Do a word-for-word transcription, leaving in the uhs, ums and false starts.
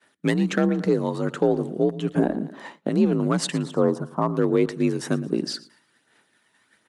Many charming tales are told of old Japan, and even Western stories have found their way to these assemblies.